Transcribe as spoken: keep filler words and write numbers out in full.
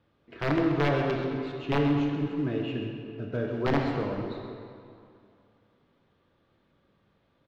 Camel drivers exchanged information about windstorms.